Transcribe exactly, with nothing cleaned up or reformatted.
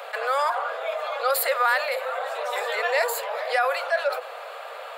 No, no se vale, ¿entiendes? Y ahorita los...